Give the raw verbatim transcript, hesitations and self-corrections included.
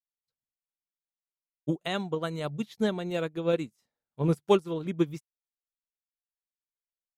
У М была необычная манера говорить. Он использовал либо вестибулярные